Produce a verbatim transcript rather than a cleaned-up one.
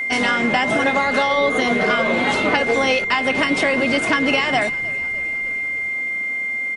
And um, that's one of our goals, and um, hopefully as a country we just come together.